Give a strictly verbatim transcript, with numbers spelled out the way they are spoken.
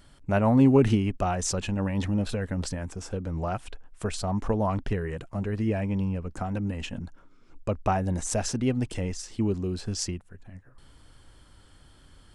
Not only would he, by such an arrangement of circumstances, have been left for some prolonged period under the agony of a condemnation, but by the necessity of the case he would lose his seat for Tancred.